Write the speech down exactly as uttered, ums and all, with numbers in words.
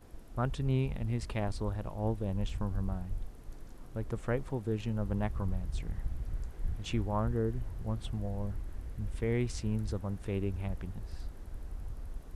Montagny and his castle had all vanished from her mind, like the frightful vision of a necromancer, and she wandered once more in fairy scenes of unfading happiness.